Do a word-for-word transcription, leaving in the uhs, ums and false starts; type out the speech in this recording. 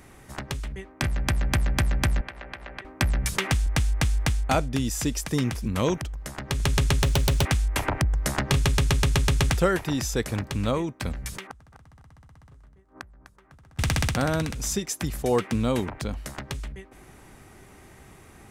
At the sixteenth note, thirty-second note, and sixty-fourth note.